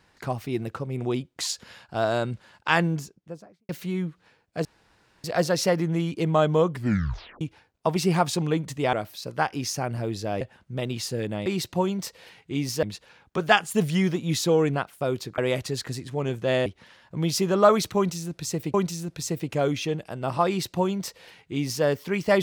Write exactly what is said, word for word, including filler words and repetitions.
coffee in the coming weeks. Um, and there's actually a few, as, as I said in the in my mug, we obviously have some link to the autograph. So that is San Jose, many surnames. East Point is, um, but that's the view that you saw in that photo, Marietta's, because it's one of their. And we see the lowest point is the Pacific. Point is the Pacific Ocean, and the highest point is uh, three thousand